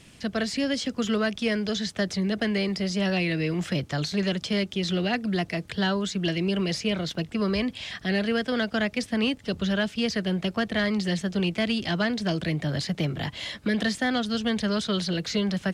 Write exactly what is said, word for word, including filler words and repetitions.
La separació de Txecoslovàquia en dos estats independents és ja gairebé un fet. Els líders txec i eslovac, Václav Klaus i Vladimir Messier, respectivament, han arribat a un acord aquesta nit que posarà fi a setanta-quatre anys d'estat unitari abans del trenta de setembre. Mentrestant, els dos vencedors a les eleccions de fa